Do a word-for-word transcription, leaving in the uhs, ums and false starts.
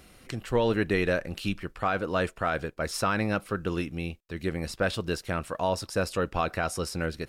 Control your data and keep your private life private by signing up for Delete Me. They're giving a special discount for all Success Story podcast listeners. Get